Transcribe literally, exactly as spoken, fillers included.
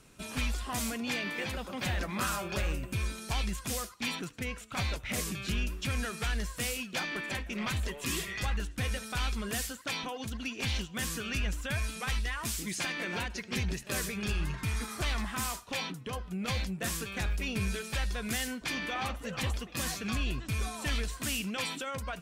Peace, harmony, and get the fuck out of my way. All these corpies, cause pigs cock up heavy G. Turn around and say, y'all protecting my city. While there's pedophiles, molesters, supposedly issues mentally. And sir, right now, you psychologically disturbing me. You claim how coke, dope, nope, that's the caffeine. There's seven men, two dogs, it's just to question me. Seriously, no sir, I